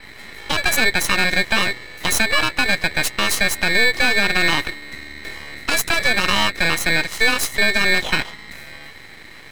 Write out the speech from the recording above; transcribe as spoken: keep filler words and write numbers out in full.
Antes de empezar el ritual, asegúrate de que tu espacio esté limpio y ordenado. Esto ayudará a que las energías fluyan mejor.